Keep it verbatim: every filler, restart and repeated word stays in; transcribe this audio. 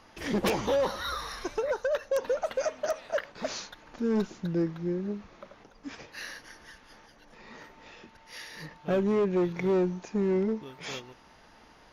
This nigga. I need a gun too.